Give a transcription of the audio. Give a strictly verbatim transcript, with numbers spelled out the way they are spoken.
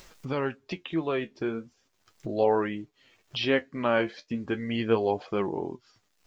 The articulated lorry jackknifed in the middle of the road.